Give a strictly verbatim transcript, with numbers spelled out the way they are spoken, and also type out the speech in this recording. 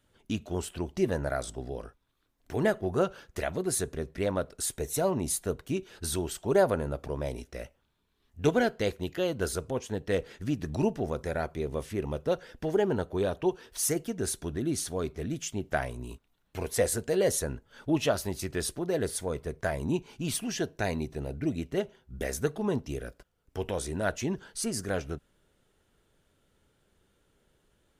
и конструктивен разговор. Понякога трябва да се предприемат специални стъпки за ускоряване на промените. Добра техника е да започнете вид групова терапия във фирмата, по време на която всеки да сподели своите лични тайни. Процесът е лесен. Участниците споделят своите тайни и слушат тайните на другите, без да коментират. По този начин се изграждат